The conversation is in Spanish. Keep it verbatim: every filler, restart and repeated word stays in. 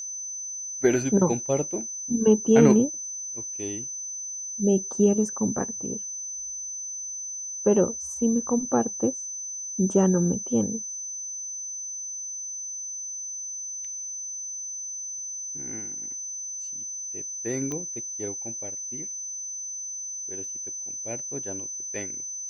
Pero si te No, comparto. si me Ah, no. tienes, Ok. me quieres compartir, pero si me compartes, ya no me tienes. mm, si te tengo, te quiero compartir. Pero si te comparto, ya no te tengo.